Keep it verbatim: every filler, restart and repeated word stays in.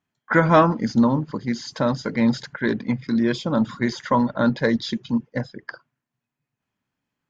Graham is known for his stance against grade inflation and for his strong anti-chipping ethic.